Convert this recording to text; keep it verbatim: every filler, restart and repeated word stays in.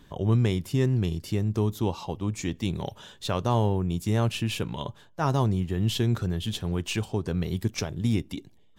我们每天每天都做好多决定哦，小到你今天要吃什么，大到你人生可能是成为之后的每一个转捩点。